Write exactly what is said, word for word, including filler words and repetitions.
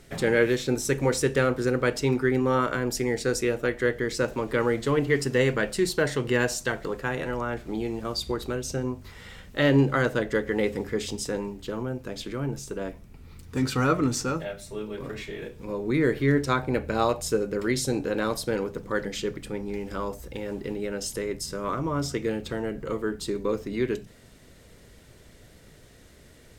To another edition of the Sycamore Sit Down presented by Team Greenlaw. I'm Senior Associate Athletic Director Seth Montgomery, joined here today by two special guests, Doctor Lakai Enterline from Union Health Sports Medicine and our Athletic Director Nathan Christensen. Gentlemen, thanks for joining us today. Thanks for having us, Seth. Absolutely, appreciate it. Well, we are here talking about uh, the recent announcement with the partnership between Union Health and Indiana State. So I'm honestly going to turn it over to both of you to